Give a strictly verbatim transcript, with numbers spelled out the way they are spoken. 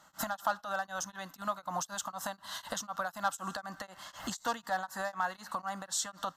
Operación Asfalto del año dos mil veintiuno, que como ustedes conocen es una operación absolutamente histórica en la ciudad de Madrid, con una inversión total